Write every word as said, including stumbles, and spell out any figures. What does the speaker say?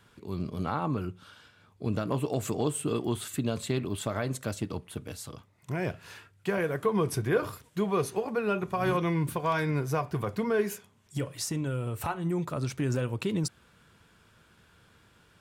und, und Amel. Und dann auch, auch für uns, uns finanziell, uns Vereinskassiert abzubessern. Naja. Gerry, da kommen wir zu dir. Du warst auch ein paar Jahre im Verein. Sag du, was du machst? Ja, ich bin äh, Fahnenjung, also spiele selber Kenning.